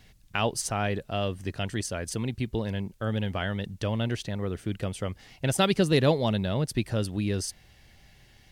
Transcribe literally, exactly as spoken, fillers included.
outside of the countryside. So many people in an urban environment don't understand where their food comes from. And it's not because they don't want to know. It's because we as